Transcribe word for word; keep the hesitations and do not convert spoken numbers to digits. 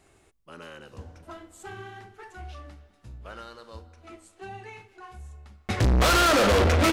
Banana boat. Front side protection. Banana boat. It's thirty plus. Banana boat.